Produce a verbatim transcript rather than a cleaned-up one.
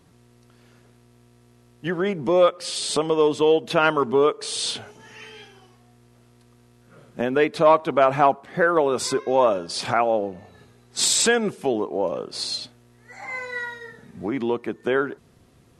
You read books, some of those old-timer books, and they talked about how perilous it was, how sinful it was. We look at their